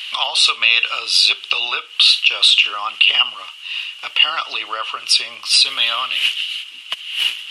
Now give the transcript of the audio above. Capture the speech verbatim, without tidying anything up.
also made a zip the lips gesture on camera, apparently referencing Simeone.